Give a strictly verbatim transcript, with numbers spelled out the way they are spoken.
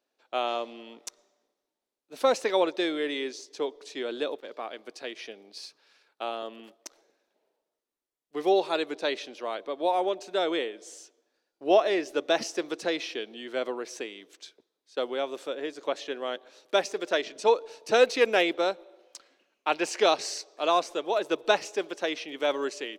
Um, the first thing I want to do really is talk to you a little bit about invitations. Um, we've all had invitations, right? But what I want to know is, what is the best invitation you've ever received? So we have the here's the question, right? Best invitation. So, turn to your neighbour and discuss and ask them, what is the best invitation you've ever received?